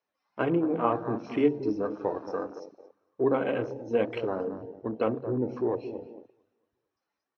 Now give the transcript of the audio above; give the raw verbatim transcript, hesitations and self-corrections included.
Einigen Arten fehlt dieser Fortsatz oder er ist sehr klein und dann ohne Furche.